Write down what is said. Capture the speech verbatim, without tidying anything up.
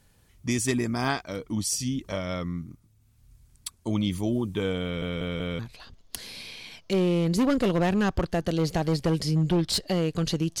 des éléments euh, aussi euh, au niveau de... Eh, ens diuen que el govern ha aportat les dades dels indults eh, concedits